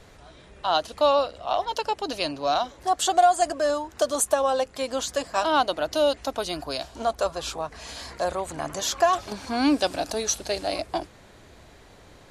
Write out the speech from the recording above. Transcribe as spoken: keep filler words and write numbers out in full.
A, tylko ona taka podwiędła. A przymrozek był, to dostała lekkiego sztycha. A, dobra, to, to podziękuję. No to wyszła równa dyszka. Mhm, dobra, to już tutaj daję. O.